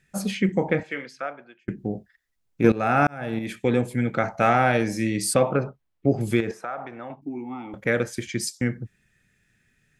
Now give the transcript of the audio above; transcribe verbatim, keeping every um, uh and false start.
assistir qualquer filme, sabe? Do tipo, ir lá e escolher um filme no cartaz e só pra, por ver, sabe? Não por um, ah, eu quero assistir esse filme.